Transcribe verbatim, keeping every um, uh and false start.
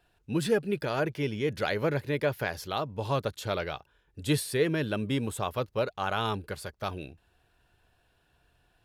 مجھے اپنی کار کے لیے ڈرائیور رکھنے کا فیصلہ بہت اچھا لگا جس سے میں لمبی مسافت پر آرام کر سکتا ہوں۔